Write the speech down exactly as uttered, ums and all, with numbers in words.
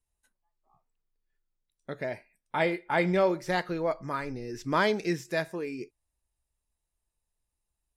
Okay. I I know exactly what mine is. Mine is definitely